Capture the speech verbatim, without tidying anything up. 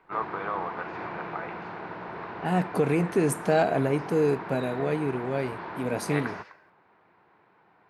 No, pero votar si es del país. Ah, Corrientes está al ladito de Paraguay, Uruguay y Brasil. Ex.